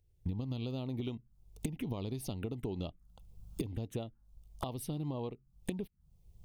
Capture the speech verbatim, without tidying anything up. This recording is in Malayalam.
സിനിമ നല്ലതാണെങ്കിലും എനിക്ക് വളരെ സങ്കടം തോന്നുക. എന്താച്ചാ അവസാനം അവർ എൻ്റെ